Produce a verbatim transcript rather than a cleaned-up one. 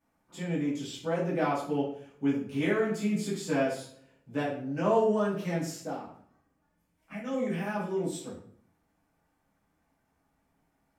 opportunity to spread the gospel with guaranteed success that no one can stop. I know you have little strength.